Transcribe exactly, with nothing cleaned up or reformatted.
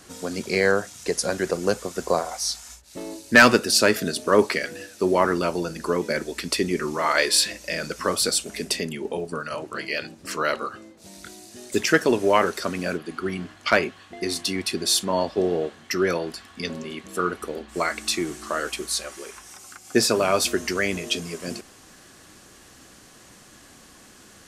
when the air gets under the lip of the glass. Now that the siphon is broken, the water level in the grow bed will continue to rise, and the process will continue over and over again forever. The trickle of water coming out of the green pipe is due to the small hole drilled in the vertical black tube prior to assembly. This allows for drainage in the event of